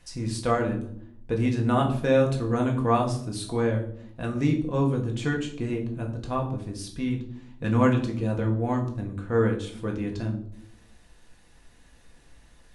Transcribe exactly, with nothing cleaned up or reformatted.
He started, but he did not fail to run across the square and leap over the church gate at the top of his speed in order to gather warmth and courage for the attempt.